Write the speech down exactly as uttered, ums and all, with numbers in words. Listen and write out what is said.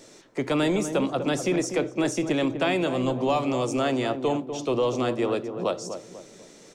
К экономистам относились как к носителям тайного, но главного знания о том, что должна делать власть.